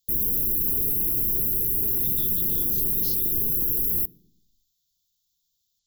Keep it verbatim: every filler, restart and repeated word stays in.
Она меня услышала.